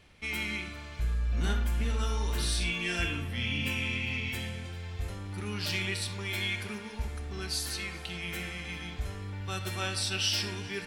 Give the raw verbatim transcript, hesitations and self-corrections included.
Напилась я любви, кружились мы круг пластинки, под вальса Шуберт.